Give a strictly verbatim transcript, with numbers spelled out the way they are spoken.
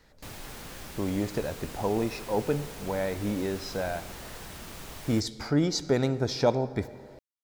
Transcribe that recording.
who used it at the Polish Open, where he is uh, he's pre-spinning the shuttle before